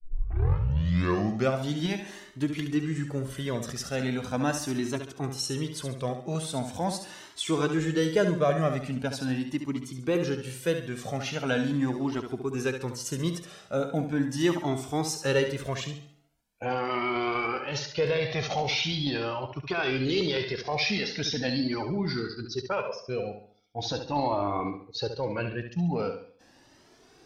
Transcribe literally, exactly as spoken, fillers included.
Aubervilliers, depuis le début du conflit entre Israël et le Hamas, les actes antisémites sont en hausse en France. Sur Radio Judaïka, nous parlions avec une personnalité politique belge du fait de franchir la ligne rouge à propos des actes antisémites. Euh, on peut le dire, en France, elle a été franchie ? euh, Est-ce qu'elle a été franchie ? En tout cas, une ligne a été franchie. Est-ce que c'est la ligne rouge ? Je ne sais pas, parce qu'on on s'attend, à, on s'attend malgré tout... Euh,